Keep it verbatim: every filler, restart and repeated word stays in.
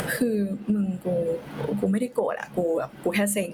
คือมึงกูกูไม่ได้โกรธอะกูแบบกูแค่เซ็ง